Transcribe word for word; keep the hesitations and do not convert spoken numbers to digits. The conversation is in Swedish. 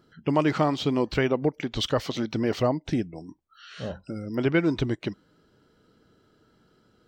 De hade chansen att trada bort lite och skaffa sig lite mer framtid. De. Ja. Men det blev inte mycket.